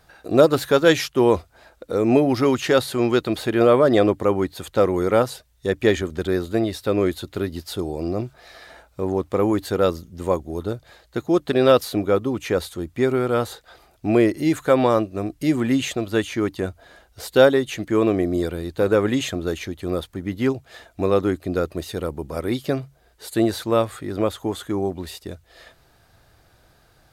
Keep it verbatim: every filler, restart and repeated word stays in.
Надо сказать, что мы уже участвуем в этом соревновании, оно проводится второй раз, и опять же в Дрездене, становится традиционным. Вот, проводится раз в два года. Так вот, в две тысячи тринадцатом году, участвуя первый раз, мы и в командном, и в личном зачете стали чемпионами мира. И тогда в личном зачете у нас победил молодой кандидат в мастера Бабарыкин Станислав из Московской области.